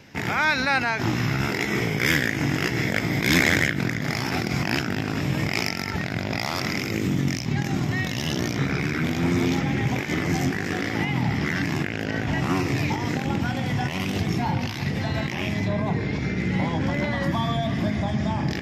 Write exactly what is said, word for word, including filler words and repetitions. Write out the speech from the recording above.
Ala nag